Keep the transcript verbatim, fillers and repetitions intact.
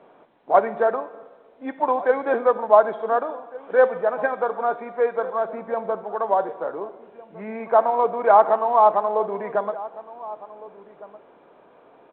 వాదించాడు. ఇప్పుడు తెలుగుదేశం తరఫున వాదిస్తున్నాడు. రేపు జనసేన తరఫున, సిపిఐ తరఫున, సిపిఎం తరఫున కూడా వాదిస్తాడు. ఈ కన్నంలో దూరి ఆ కన్నం, ఆ కన్నంలో దూరి కన్నం.